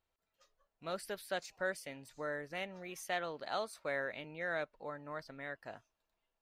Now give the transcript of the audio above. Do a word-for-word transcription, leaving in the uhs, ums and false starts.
Most of such persons were then resettled elsewhere in Europe or North America.